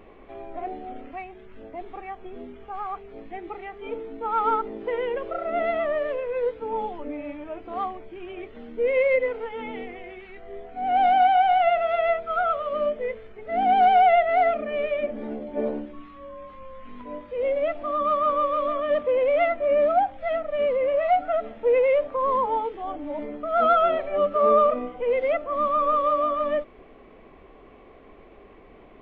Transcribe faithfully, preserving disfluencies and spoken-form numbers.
Sempre, sempre assista, sempre assista, per preso nel cauti, il re, il cauti, il re, il cauti, il re, il comando, al mio cor, il cauti.